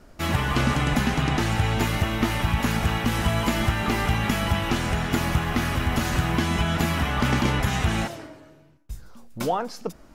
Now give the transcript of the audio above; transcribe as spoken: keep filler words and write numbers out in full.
Once the